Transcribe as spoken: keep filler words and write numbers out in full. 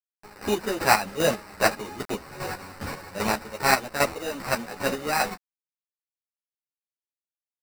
ผู้เชี่ยวชาญเรื่องจากศูนย์ญี่ปุ่นรายงานสุขภาพนะครับเรื่องทางอัจฉริยะ